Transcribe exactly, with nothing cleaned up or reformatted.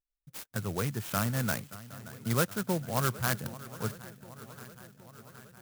as a way to shine at night. Electrical water pageant was